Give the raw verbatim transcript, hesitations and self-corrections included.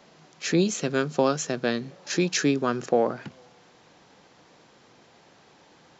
three seven four seven three three one four